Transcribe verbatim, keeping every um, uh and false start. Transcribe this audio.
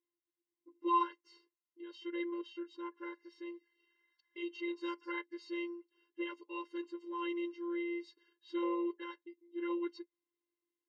But yesterday, Mostert's not practicing. Achane's not practicing. They have offensive line injuries. So, uh, you know, it's